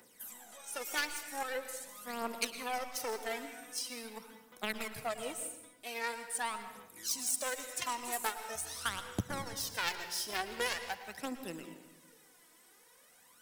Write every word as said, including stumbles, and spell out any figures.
So fast forward from eight-year-old children to our mid-twenties, and um, she started to tell me about this hot Polish guy that she had met at the company.